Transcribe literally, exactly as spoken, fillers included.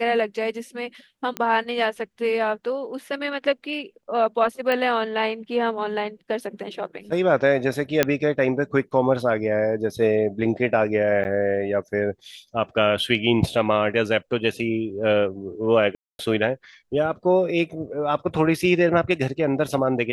वगैरह लग जाए जिसमें हम बाहर नहीं जा सकते, या तो उस समय मतलब कि पॉसिबल है ऑनलाइन, कि हम ऑनलाइन कर सकते हैं शॉपिंग। सही बात है। जैसे कि अभी के टाइम पे क्विक कॉमर्स आ गया है, जैसे ब्लिंकिट आ गया है, या फिर आपका स्विगी, इंस्टामार्ट या जेप्टो जैसी अ, वो है सुविधाएं। या आपको एक आपको थोड़ी सी ही देर में आपके घर के अंदर सामान देके